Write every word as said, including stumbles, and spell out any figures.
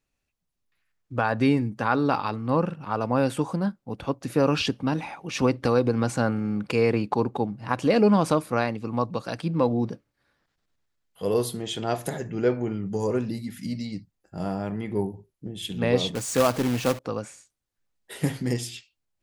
بعدين تعلق على النار على مية سخنة وتحط فيها رشة ملح وشوية توابل مثلا كاري كركم، هتلاقيها لونها صفرا يعني في المطبخ أكيد موجودة. خلاص ماشي، انا هفتح الدولاب والبهار اللي يجي في ايدي هرميه جوه. ماشي اللي ماشي، بعده. بس اوعى ترمي شطة بس. ماشي.